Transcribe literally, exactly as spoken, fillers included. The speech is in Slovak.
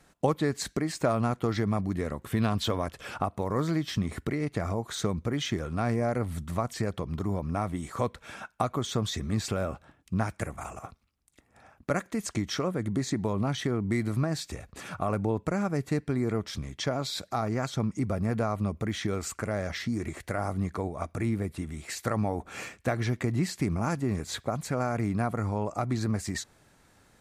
Otec pristal na to, že ma bude rok financovať a po rozličných prieťahoch som prišiel na jar v dvadsiatom druhom na východ, ako som si myslel, natrvalo. Praktický človek by si bol našiel byt v meste, ale bol práve teplý ročný čas a ja som iba nedávno prišiel z kraja šírich trávnikov a prívetivých stromov, takže keď istý mládenec v kancelárii navrhol, aby sme si